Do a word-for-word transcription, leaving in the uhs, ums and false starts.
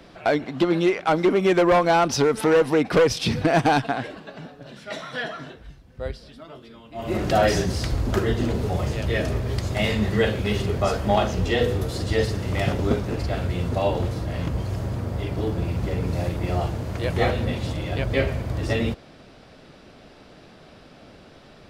I'm giving you, I'm giving you the wrong answer for every question. Bruce? Just building on David's original point, yeah. And in recognition of both Mike and Jeff, who have suggested the amount of work that's going to be involved, and it will be in getting the A B L up yep. Yep. next year. Yep. Yep. Does any